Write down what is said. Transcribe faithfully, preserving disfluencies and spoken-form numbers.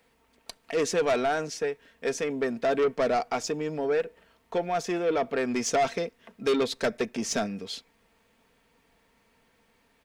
ese balance, ese inventario para así mismo ver cómo ha sido el aprendizaje de los catequizandos.